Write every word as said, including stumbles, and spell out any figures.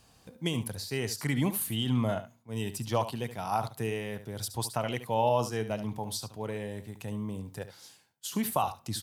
Mentre se scrivi un film, quindi ti giochi le carte per spostare le cose, dargli un po' un sapore che, che hai in mente. Sui fatti,